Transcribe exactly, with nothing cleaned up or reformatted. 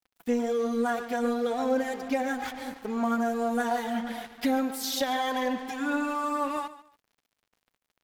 Feel like a loaded gun, the morning light comes shining through.